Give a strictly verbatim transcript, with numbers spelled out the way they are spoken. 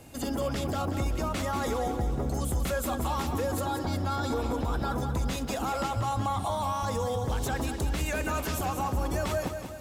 Zindonita piga miayo kusufesa apesa ninayo ndo maana ruti nyingi Alabama Ohio. Acha nitulie na visaka mwenyewe